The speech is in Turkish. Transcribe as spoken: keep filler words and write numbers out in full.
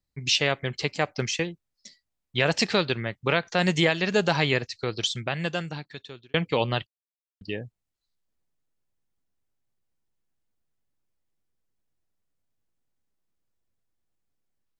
bir şey yapmıyorum. Tek yaptığım şey yaratık öldürmek. Bırak da hani diğerleri de daha yaratık öldürsün. Ben neden daha kötü öldürüyorum ki onlar diye.